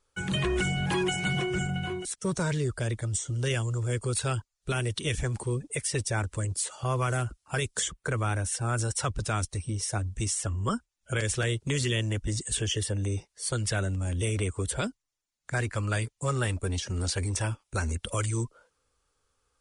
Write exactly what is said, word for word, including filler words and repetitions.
श्रोताहरूले यो कार्यक्रम सुन्दै आउनु भएको छ प्लानेट एफएम को एक सय चार दशमलव छ बाट हरेक शुक्रबार साँझ छ पचास देखि सात बीस सम्म र यसलाई न्युजिल्यान्ड नेप्लिज एसोसिएसनले सञ्चालनमा ल्याइरहेको छ। कार्यक्रमलाई अनलाइन पनि सुन्न सकिन्छ प्लानेट अडियो